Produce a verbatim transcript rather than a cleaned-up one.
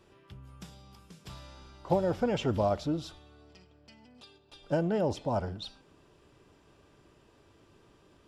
corner finisher boxes, and nail spotters.